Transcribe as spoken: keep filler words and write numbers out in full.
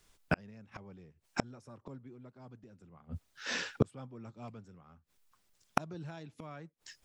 عينين حواليه. هلا صار كل بيقول لك اه بدي انزل معه، عثمان بيقول لك اه بنزل معه. قبل هاي الفايت